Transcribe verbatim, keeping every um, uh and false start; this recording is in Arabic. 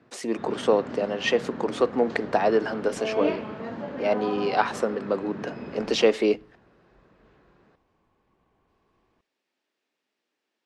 سيب الكورسات، يعني انا شايف الكورسات ممكن تعادل هندسة شوية، يعني احسن من المجهود ده. انت شايف ايه؟